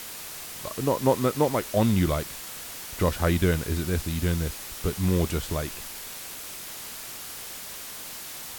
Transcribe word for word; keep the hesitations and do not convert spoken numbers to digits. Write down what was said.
not not not like on you, like, Josh, how you doing? Is it this? Are you doing this? But more just like,